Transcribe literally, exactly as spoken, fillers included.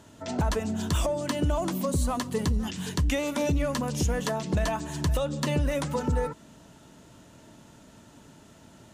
I've been holding on for something, giving you my treasure, but I thought they live one day.